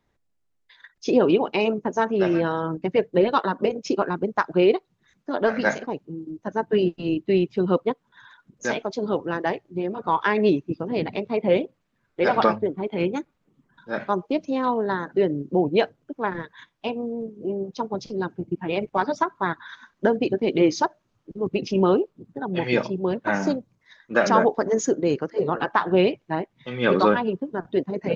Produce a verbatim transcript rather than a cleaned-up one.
Chị hiểu ý của em. Thật ra Dạ thì vâng. ờ, cái việc đấy gọi là bên chị gọi là bên tạo ghế đấy, tức là đơn À, vị sẽ dạ. phải ừ, thật ra tùy tùy trường hợp nhé. Sẽ Dạ. có trường hợp là đấy, nếu mà có ai nghỉ thì có thể là em thay thế, đấy là Dạ gọi là vâng. tuyển thay thế nhé. Dạ. Còn tiếp theo là tuyển bổ nhiệm, tức là em ừ, trong quá trình làm việc thì thấy em quá xuất sắc và đơn vị có thể đề xuất một vị trí mới, tức là Em một vị hiểu. trí mới phát À, sinh dạ cho dạ. bộ phận nhân sự để có thể gọi là tạo ghế đấy. Em Thì hiểu có rồi. hai hình thức là tuyển thay thế